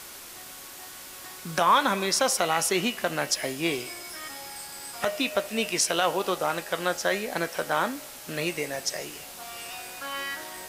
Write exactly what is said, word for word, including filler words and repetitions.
दान हमेशा सलाह से ही करना चाहिए। पति पत्नी की सलाह हो तो दान करना चाहिए, अन्यथा दान नहीं देना चाहिए।